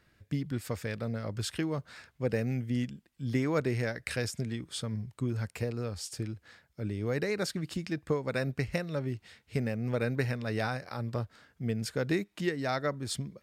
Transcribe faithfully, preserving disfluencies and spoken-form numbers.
bibelforfatterne og beskriver, hvordan vi lever det her kristne liv, som Gud har kaldet os til at leve. Og i dag der skal vi kigge lidt på, hvordan behandler vi hinanden, hvordan behandler jeg andre mennesker. Og det giver Jakob